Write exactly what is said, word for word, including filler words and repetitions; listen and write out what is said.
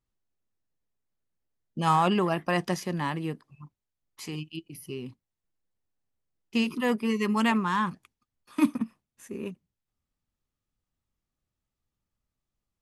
No, lugar para estacionar, yo creo. Sí, sí. Sí, creo que demora más. Sí.